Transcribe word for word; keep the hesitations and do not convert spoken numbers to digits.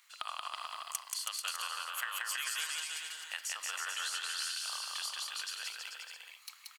Uh, some that are fairly seasoned, and some that are just, um, just, just, just, just